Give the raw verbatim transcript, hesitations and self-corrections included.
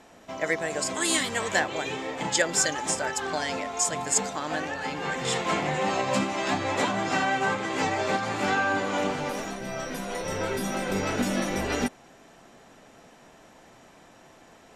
everybody goes, oh yeah, I know that one, and jumps in and starts playing it. It's like this common language.